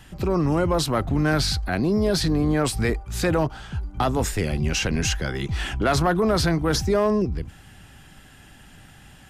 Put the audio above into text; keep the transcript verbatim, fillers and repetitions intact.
Nuevas vacunas a niñas y niños de cero a doce años en Euskadi. Las vacunas en cuestión de